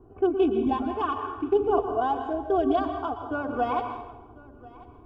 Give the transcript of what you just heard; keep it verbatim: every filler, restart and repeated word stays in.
คือจิตวิญญาณนะคะที่ฉันบอกว่าเจ้าตัวเนี้ยออกตัวแรด